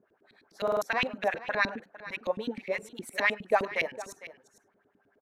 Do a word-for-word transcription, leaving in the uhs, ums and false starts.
So sein der Land de Cominges y sein Gaudenz.